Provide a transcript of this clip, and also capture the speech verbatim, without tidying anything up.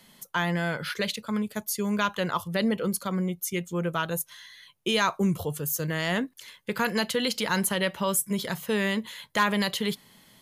eine schlechte Kommunikation gab, denn auch wenn mit uns kommuniziert wurde, war das eher unprofessionell. Wir konnten natürlich die Anzahl der Posts nicht erfüllen, da wir natürlich